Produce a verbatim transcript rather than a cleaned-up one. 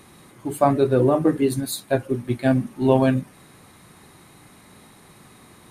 who founded the lumber business that would become Loewen.